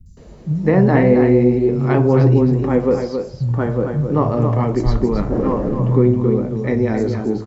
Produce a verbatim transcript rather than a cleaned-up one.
Then I I was in private private, not a public school lah, not going to any other school.